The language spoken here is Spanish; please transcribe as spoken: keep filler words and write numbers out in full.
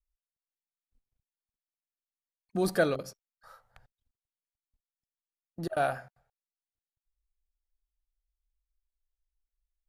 Búscalos. Ya.